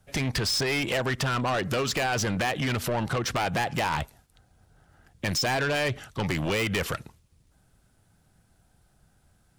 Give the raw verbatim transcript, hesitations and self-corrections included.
to see every time, all right, those guys in that uniform coached by that guy. And Saturday, going to be way different.